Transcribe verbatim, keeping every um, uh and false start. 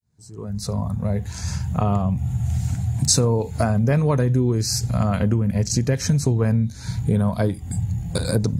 zero and so on, right? Um, so and then what I do is uh, I do an edge detection. So when you know I at the